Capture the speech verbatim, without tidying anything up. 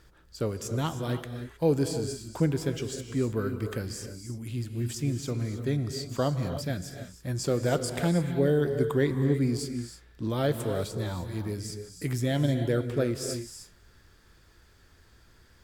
So it's not like, oh, this is quintessential Spielberg because he's, we've seen so many things from him since. And so that's kind of where the great movies lie for us now. It is examining their place